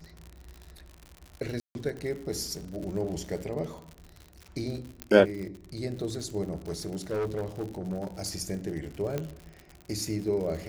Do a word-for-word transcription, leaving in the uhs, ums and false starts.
Resulta que pues uno busca trabajo y, eh, y entonces, bueno, pues he buscado trabajo como asistente virtual, he sido agente